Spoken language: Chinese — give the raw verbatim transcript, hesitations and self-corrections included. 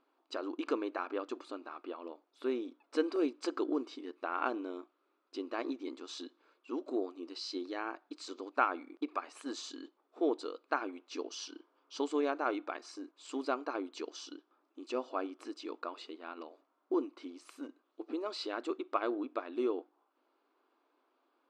假如一个没达标就不算达标咯。所以针对这个问题的答案呢，简单一点就是，如果你的血压一直都大于一百四十或者大于九十，收缩压大于一百四十，舒张大于九十，你就要怀疑自己有高血压咯。问题四，我平常血压就一百五、一百六，